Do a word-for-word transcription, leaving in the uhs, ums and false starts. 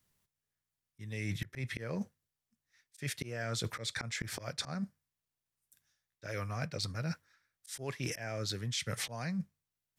You need your P P L, fifty hours of cross-country flight time, day or night, doesn't matter, forty hours of instrument flying,